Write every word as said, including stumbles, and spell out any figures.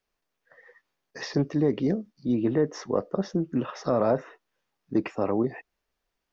Asentel-agi yegla-d s waṭas n lexsarat deg terwiḥt.